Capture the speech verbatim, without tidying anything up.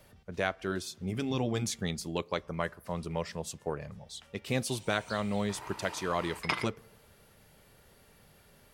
adapters, and even little windscreens to look like the microphone's emotional support animals. It cancels background noise, protects your audio from clipping,